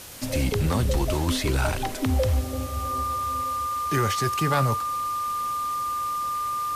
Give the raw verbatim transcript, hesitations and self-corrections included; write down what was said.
Nagybodó Szilárd. Jó estét kívánok!